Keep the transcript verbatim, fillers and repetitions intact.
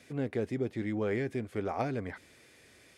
كاتبة روايات في العالم